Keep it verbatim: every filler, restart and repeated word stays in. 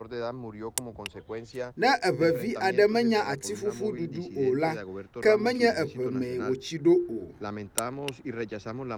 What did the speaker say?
na abavi adamanya atifufu dudu ola kamanya apame wochido o. Lamentamos y rechazamos la